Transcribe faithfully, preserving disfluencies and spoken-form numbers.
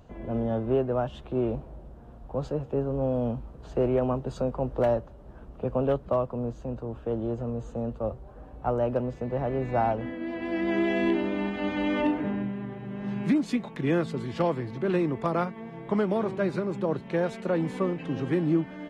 na minha vida, eu acho que com certeza não seria uma pessoa incompleta. Porque quando eu toco eu me sinto feliz, eu me sinto alegre, eu me sinto realizado. vinte e cinco crianças e jovens de Belém, no Pará, comemoram os dez anos da Orquestra Infanto Juvenil